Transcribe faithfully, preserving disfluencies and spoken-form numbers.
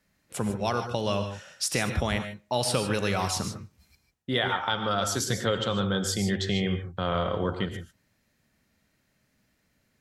from a water polo standpoint, also really awesome. Yeah, I'm an assistant coach on the men's senior team, uh, working